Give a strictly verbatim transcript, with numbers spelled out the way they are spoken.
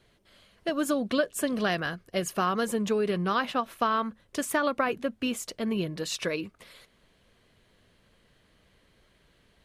It was all glitz and glamour as farmers enjoyed a night off farm to celebrate the best in the industry.